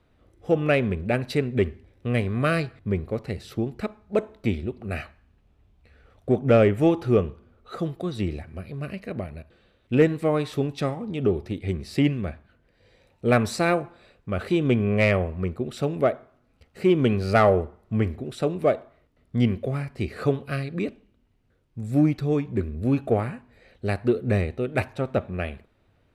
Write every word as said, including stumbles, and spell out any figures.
Hôm nay mình đang trên đỉnh, ngày mai mình có thể xuống thấp bất kỳ lúc nào. Cuộc đời vô thường, không có gì là mãi mãi các bạn ạ. Lên voi xuống chó như đồ thị hình sin mà. Làm sao mà khi mình nghèo mình cũng sống vậy, khi mình giàu mình cũng sống vậy. Nhìn qua thì không ai biết. Vui thôi đừng vui quá là tựa đề tôi đặt cho tập này.